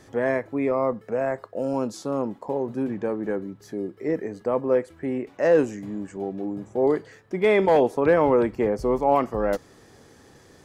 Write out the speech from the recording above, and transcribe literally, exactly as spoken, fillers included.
Back, we are back on some Call of Duty W W two. It is double X P as usual moving forward. The game old, so they don't really care, so it's on forever.